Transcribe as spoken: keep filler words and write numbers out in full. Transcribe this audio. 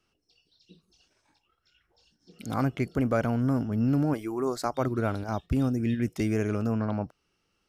நானும் கிளிக் பண்ணி பார்க்குறேன். இன்னும் இன்னமும் இவ்வளோ சாப்பாடு கொடுக்குறானுங்க. அப்பயும் வந்து வில்வித்தை வீரர்கள் வந்து இன்னும் நம்ம